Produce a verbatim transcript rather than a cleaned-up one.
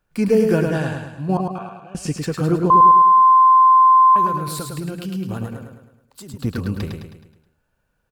किदै गर्दा म शिक्षकहरूको गर्न सक्दिन कि भनेर चिन्तित हुन्थे।